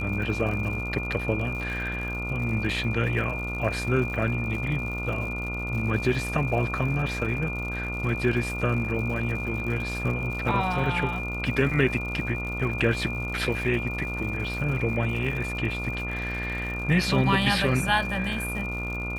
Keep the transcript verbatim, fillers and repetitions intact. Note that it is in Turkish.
kullanırız Arnavutluk'ta falan. Onun dışında ya aslında ben ne bileyim daha Macaristan, Balkanlar sayılır. Macaristan, Romanya, Bulgaristan o taraflara Aa. çok gidemedik gibi. Yok gerçi Sofya'ya gittik Bulgaristan, Romanya'ya es geçtik. Neyse onda bir sonra... güzel de neyse.